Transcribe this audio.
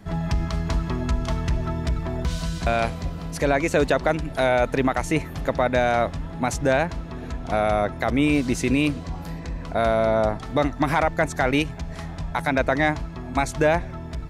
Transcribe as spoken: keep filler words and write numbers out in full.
Uh, sekali lagi saya ucapkan uh, terima kasih kepada Mazda. Uh, kami di sini uh, mengharapkan sekali akan datangnya Mazda